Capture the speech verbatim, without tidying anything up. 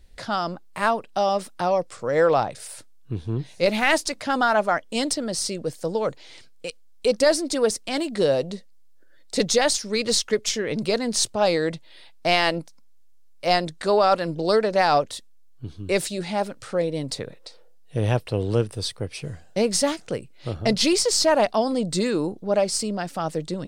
come out of our prayer life. Mm-hmm. It has to come out of our intimacy with the Lord. It, it doesn't do us any good to just read a scripture and get inspired and and go out and blurt it out mm-hmm. if you haven't prayed into it. You have to live the scripture. Exactly. Uh-huh. And Jesus said, I only do what I see my Father doing.